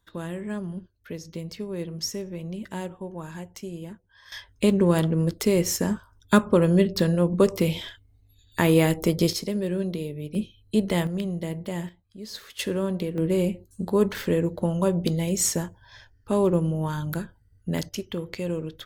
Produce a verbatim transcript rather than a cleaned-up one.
kutwariramu purezidenti Yoweri Museveni ariho rwahatiya, Edward Muteesa, Apollo Milton Obote ayategyekire emirundi ebiri, Idi Amin Dada, Yusufu Kironde-Rure, Godfrey Rukongwa Binaisa, Paulo Muwanga na Tito Okello Lutwa.